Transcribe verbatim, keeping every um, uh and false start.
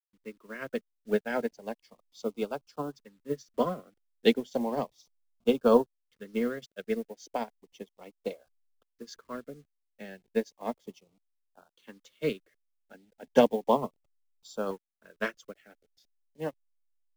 they grab it without its electrons. So the electrons in this bond, they go somewhere else. They go to the nearest available spot, which is right there. This carbon and this oxygen uh, can take a, a double bond. So uh, that's what happens. Now,